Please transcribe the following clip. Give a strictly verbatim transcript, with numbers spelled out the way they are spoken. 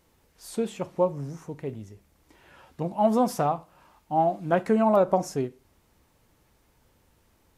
ce sur quoi vous vous focalisez. Donc en faisant ça, en accueillant la pensée,